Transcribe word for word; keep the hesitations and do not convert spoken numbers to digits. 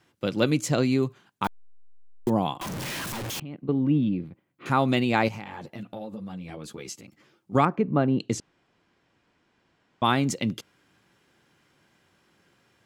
But let me tell you, I'm wrong. I can't believe how many I had and all the money I was wasting. Rocket Money is finds and